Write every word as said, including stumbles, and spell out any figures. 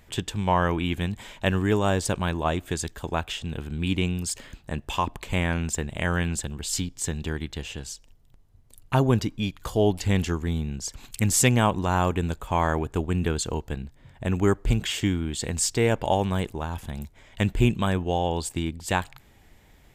to tomorrow even, and realize that my life is a collection of meetings and pop cans and errands and receipts and dirty dishes. I want to eat cold tangerines and sing out loud in the car with the windows open, and wear pink shoes and stay up all night laughing, and paint my walls the exact